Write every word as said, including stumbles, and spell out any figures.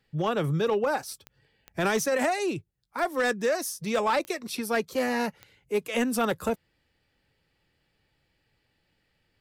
one of Middle West. And I said, hey, I've read this. Do you like it? And she's like, yeah, it ends on a cliff.